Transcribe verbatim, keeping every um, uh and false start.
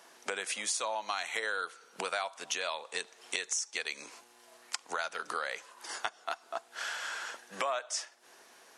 But if you saw my hair without the gel, it it's getting rather gray. But